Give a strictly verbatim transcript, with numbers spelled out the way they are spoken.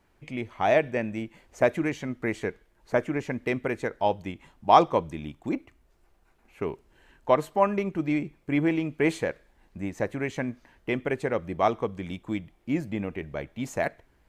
higher than the saturation pressure, saturation temperature of the bulk of the liquid. So, corresponding to the prevailing pressure, the saturation temperature of the bulk of the liquid is denoted by T sat.